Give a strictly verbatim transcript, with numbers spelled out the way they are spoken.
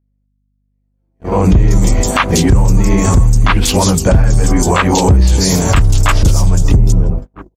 You don't need me, and you don't need him. You just want a bag, baby, why you always fiending? Said I'm a demon.